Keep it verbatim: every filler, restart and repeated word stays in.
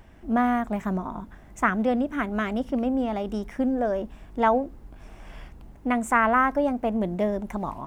มากเลยค่ะหมอสามเดือนที่ผ่านมานี่คือไม่มีอะไรดีขึ้นเลยแล้วนางซาร่าก็ยังเป็นเหมือนเดิมค่ะหมอ